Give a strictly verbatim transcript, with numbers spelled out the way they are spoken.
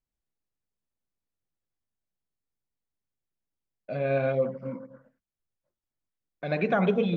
آه، انا جيت عندكم